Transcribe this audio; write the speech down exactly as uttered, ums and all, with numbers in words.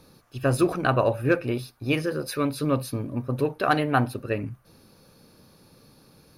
Die versuchen aber auch wirklich, jede Situation zu nutzen, um Produkte an den Mann zu bringen.